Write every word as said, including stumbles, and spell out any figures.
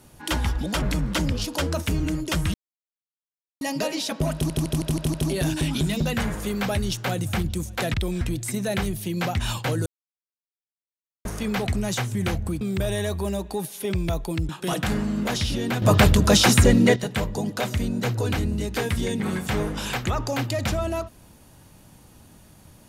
Yeah, inanga nimfimba nishpali fintu ftatong tweet sida nimfimba olo fimbo kuna shifilo quick mbelele kono kufimba konpe patumba shena pakatuka shisende tatwa konka finde konende ke vienu ivyo twa konke chola